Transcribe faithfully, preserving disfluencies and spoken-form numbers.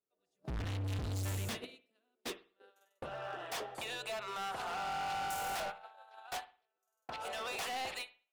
You got my heart. You know exactly